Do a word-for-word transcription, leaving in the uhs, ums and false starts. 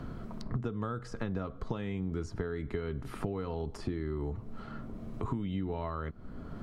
the mercs end up playing this very good foil to who you are.